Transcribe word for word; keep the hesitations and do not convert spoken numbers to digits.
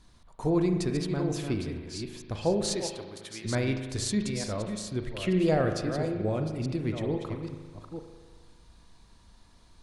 According to this man's feelings, the whole system was to be made to suit itself to the peculiarities of one individual.